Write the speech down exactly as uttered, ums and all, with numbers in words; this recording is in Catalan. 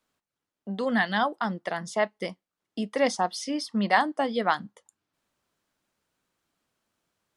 D'una nau amb transsepte i tres absis mirant a llevant.